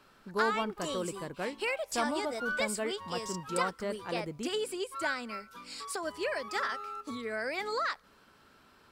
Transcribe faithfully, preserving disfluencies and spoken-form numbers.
கோவான் கத்தோலிக்கர்கள் சமூக கூட்டங்கள் மற்றும் தியேட்டர் அல்லது Daisy's Diner. So if you're a duck, you're in luck.